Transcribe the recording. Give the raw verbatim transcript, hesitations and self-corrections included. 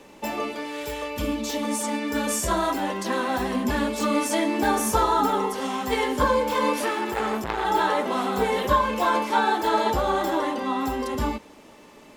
Peaches in the summertime, apples in the summer. If I can't have what I want, if I can't have what I want.